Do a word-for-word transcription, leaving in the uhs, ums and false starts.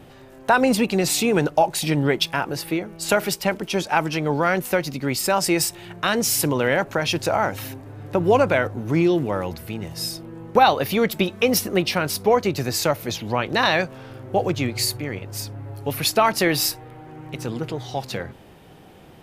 That means we can assume an oxygen-rich atmosphere, surface temperatures averaging around thirty degrees Celsius, and similar air pressure to Earth. But what about real-world Venus? Well, if you were to be instantly transported to the surface right now, what would you experience? Well, for starters, it's a little hotter.